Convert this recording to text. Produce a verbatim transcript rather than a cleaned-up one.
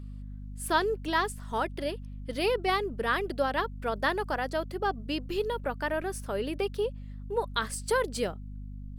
Sunglasses ହଟ୍‌ରେ ରେ-ବ୍ୟାନ୍ brand ଦ୍ୱାରା ପ୍ରଦାନ କରାଯାଉଥିବା ବିଭିନ୍ନ ପ୍ରକାରର ଶୈଳୀ ଦେଖି ମୁଁ ଆଶ୍ଚର୍ଯ୍ୟ।